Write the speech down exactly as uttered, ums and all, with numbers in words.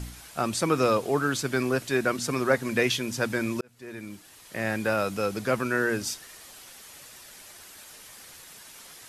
Um, some of the orders have been lifted. Um, some of the recommendations have been lifted, and and uh, the the governor is